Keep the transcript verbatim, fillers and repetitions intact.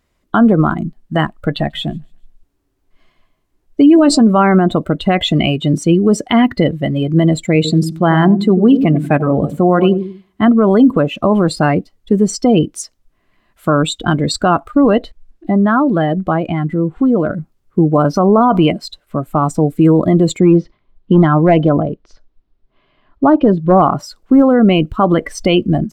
undermine that protection. The U S Environmental Protection Agency was active in the administration's plan to weaken federal authority and relinquish oversight to the states, first under Scott Pruitt and now led by Andrew Wheeler, who was a lobbyist for fossil fuel industries he now regulates. Like his boss, Wheeler made public statements